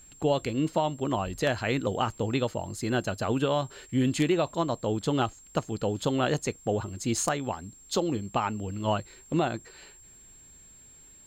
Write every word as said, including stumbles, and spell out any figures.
過警方本來即係喺盧押道呢個防線啦，就走咗沿住呢個干諾道中啊、德輔道中啦，一直步行至西環中聯辦門外，咁啊